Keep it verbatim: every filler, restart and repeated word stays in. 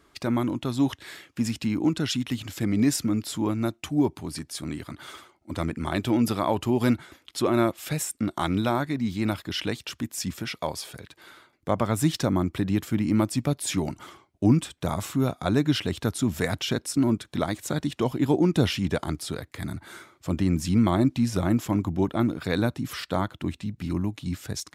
Lichtermann untersucht, wie sich die unterschiedlichen Feminismen zur Natur positionieren. Und damit meinte unsere Autorin zu einer festen Anlage, die je nach Geschlecht spezifisch ausfällt. Barbara Sichtermann plädiert für die Emanzipation und dafür, alle Geschlechter zu wertschätzen und gleichzeitig doch ihre Unterschiede anzuerkennen, von denen sie meint, die seien von Geburt an relativ stark durch die Biologie festgelegt.